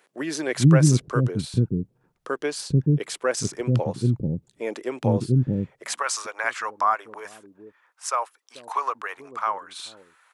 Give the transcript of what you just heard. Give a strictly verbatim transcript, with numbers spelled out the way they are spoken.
Reason expresses purpose. Purpose expresses impulse, and impulse expresses a natural body with self-equilibrating powers.